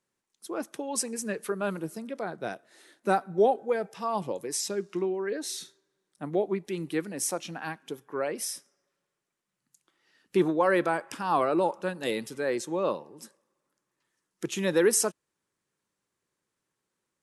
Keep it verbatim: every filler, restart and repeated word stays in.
It's worth pausing, isn't it, for a moment to think about that. That what we're part of is so glorious, and what we've been given is such an act of grace. People worry about power a lot, don't they, in today's world? But you know, there is such